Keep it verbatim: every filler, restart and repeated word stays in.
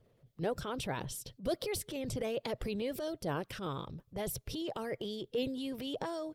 No contrast. Book your scan today at Prenuvo dot com. That's P R E N U V O